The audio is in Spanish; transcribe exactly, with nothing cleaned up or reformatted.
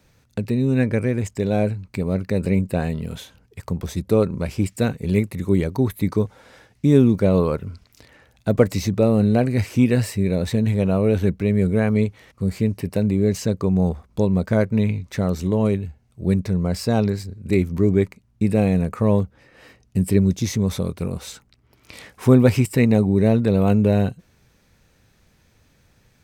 Ha tenido una carrera estelar que abarca treinta años. Es compositor, bajista, eléctrico y acústico y educador. Ha participado en largas giras y grabaciones ganadoras del premio Grammy con gente tan diversa como Paul McCartney, Charles Lloyd, Wynton Marsalis, Dave Brubeck y Diana Krall, entre muchísimos otros. Fue el bajista inaugural de la banda